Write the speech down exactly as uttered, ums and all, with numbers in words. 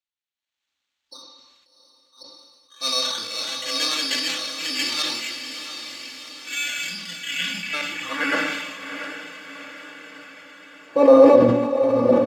خلاص هكلمها بالليل خلاص